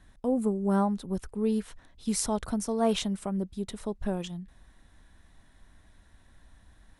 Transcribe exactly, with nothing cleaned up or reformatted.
Overwhelmed with grief, he sought consolation from the beautiful Persian.